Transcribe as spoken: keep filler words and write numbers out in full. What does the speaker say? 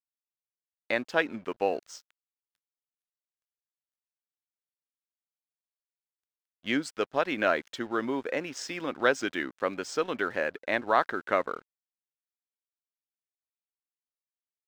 and tighten the bolts. Use the putty knife to remove any sealant residue from the cylinder head and rocker cover.